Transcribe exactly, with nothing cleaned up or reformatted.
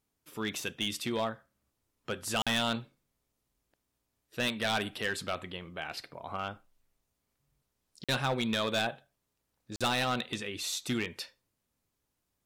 freaks that these two are. But Zion, thank God he cares about the game of basketball, huh? You know how we know that? Zion is a student